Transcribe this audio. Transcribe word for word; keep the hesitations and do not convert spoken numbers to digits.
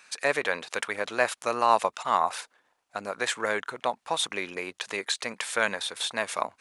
It's evident that we had left the lava path, and that this road could not possibly lead to the extinct furnace of Snæfell.